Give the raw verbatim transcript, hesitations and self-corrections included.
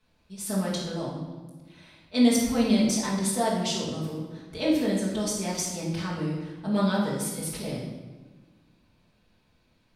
He's somewhere to belong. In this poignant and disturbing short novel, the influence of Dostoevsky and Camus, among others, is clear.